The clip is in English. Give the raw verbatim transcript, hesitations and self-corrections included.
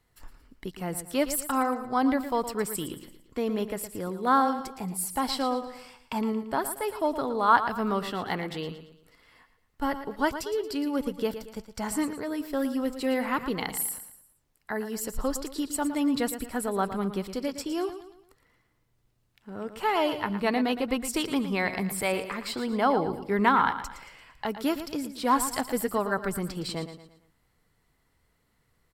Because gifts are wonderful to receive. They make us feel loved and special, and thus they hold a lot of emotional energy. But what do you do with a gift that doesn't really fill you with joy or happiness? Are you supposed to keep something just because a loved one gifted it to you? Okay, I'm going to make a big statement here and say, actually, no, you're not. A gift is just a physical representation.